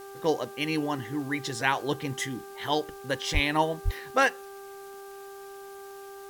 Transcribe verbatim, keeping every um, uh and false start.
of anyone who reaches out looking to help the channel, but